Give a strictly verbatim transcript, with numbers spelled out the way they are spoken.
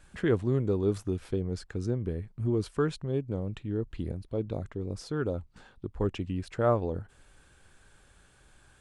Tree of Lunda lives the famous Cazimbe, who was first made known to Europeans by Doctor Lacerda, the Portuguese traveler.